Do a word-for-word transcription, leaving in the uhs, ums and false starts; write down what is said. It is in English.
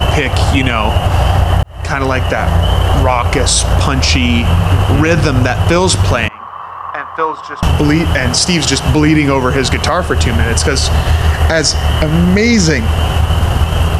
pick, you know, kind of like that raucous, punchy rhythm that Phil's playing, and Phil's just bleed, and Steve's just bleeding over his guitar for two minutes. Because as amazing